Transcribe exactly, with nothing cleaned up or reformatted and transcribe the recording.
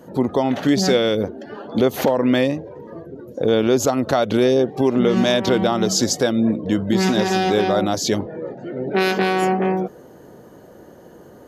pour qu'on puisse euh, le former, euh, les encadrer pour le mettre dans le système du business de la nation.